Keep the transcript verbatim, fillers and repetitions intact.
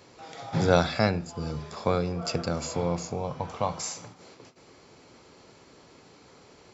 The hand pointed for four o'clock.